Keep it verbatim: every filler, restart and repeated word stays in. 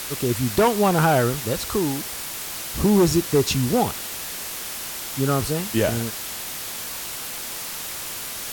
Okay, if you don't want to hire him, that's cool. Who is it that you want? You know what I'm saying? Yeah. And